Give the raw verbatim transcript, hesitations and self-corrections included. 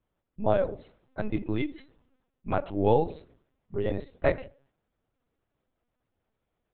Miles, Andy Leeds, Matt Walsh, Brian Speck,